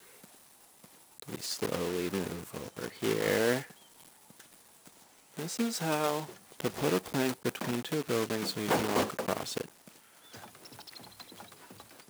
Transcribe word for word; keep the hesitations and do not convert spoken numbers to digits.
We slowly move over here. This is how to put a plank between two buildings so you can walk across it.